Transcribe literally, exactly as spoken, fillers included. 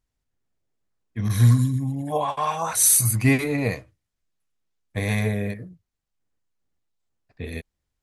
うわー、すげえ。えー、えー